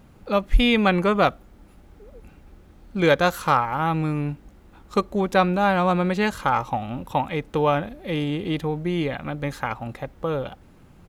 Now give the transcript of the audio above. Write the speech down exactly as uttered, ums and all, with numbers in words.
แล้วพี่มันก็แบบเหลือแต่ขามึงคือกูจำได้นะว่ามันไม่ใช่ขาของของไอตัวไอไอโทบี้อ่ะมันเป็นขาของแคทเปอร์อ่ะ